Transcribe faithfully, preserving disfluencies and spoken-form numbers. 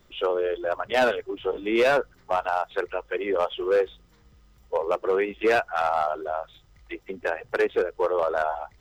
curso de la mañana, en el curso del día, van a ser transferidos a su vez por la provincia a las distintas empresas de acuerdo a la